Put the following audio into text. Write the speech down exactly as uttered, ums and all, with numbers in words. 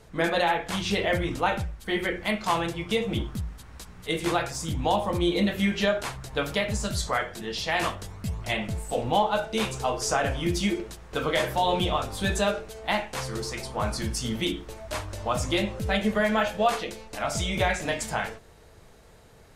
Remember that I appreciate every like, favorite, and comment you give me. If you'd like to see more from me in the future, don't forget to subscribe to this channel. And for more updates outside of YouTube, don't forget to follow me on Twitter at zero six one two T V. Once again, thank you very much for watching, and I'll see you guys next time.